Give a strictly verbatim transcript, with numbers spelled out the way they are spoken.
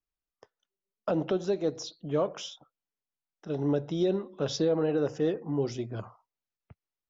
En tots aquests llocs transmetien la seva manera de fer música.